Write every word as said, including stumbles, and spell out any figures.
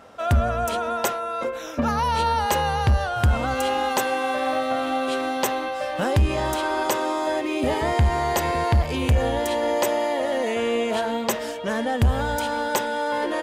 La la la.